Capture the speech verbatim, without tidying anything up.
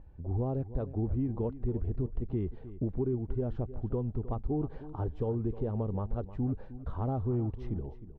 গুহার একটা গভীর গর্তের ভেতর থেকে উপরে উঠে আসা ফুটন্ত পাথর আর জল দেখে আমার মাথার চুল খাড়া হয়ে উঠছিল।